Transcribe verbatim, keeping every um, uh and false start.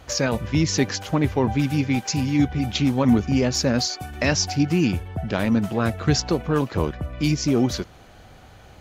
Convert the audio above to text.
X L V six twenty-four V V V T U P G one with E S S, S T D, Diamond Black Crystal Pearl Coat, E C O S.